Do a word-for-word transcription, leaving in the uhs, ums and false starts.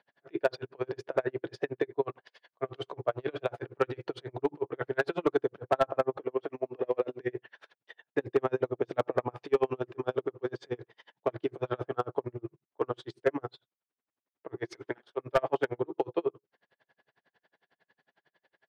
quizás el poder estar allí presente con, con otros compañeros, el hacer proyectos en grupo, porque al final eso es lo que te prepara para lo que luego es el mundo laboral de, del tema de lo que puede ser la programación o el tema de lo que puede ser cualquier cosa relacionada con, con los sistemas, porque al final son trabajos en grupo todos.